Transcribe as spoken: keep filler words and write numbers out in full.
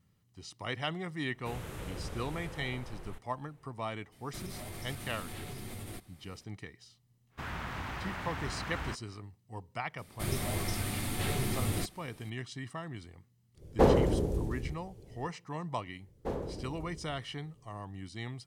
Despite having a vehicle, he still maintained his department-provided horses and carriages, just in case. Chief Croker's skepticism, or backup plan, is on display at the New York City Fire Museum. The Chief's original horse-drawn buggy still awaits action on our museum's